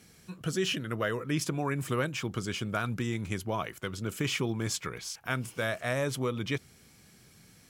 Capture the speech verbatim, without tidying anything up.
position in a way, or at least a more influential position than being his wife. There was an official mistress, and their heirs were legit.